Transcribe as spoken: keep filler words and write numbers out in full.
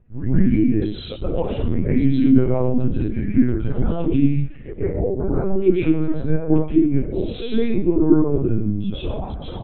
really is awesome, amazing development in computer technology, organization, networking, singular and soft.